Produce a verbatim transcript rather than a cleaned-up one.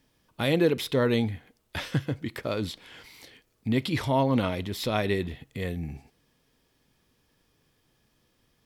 I ended up starting because Nikki Hall and I decided in